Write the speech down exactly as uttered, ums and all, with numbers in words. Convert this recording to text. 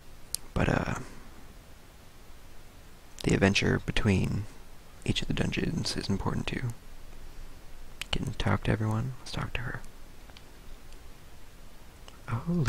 But, uh, the adventure between each of the dungeons is important too. Getting to talk to everyone. Let's talk to her. Oh,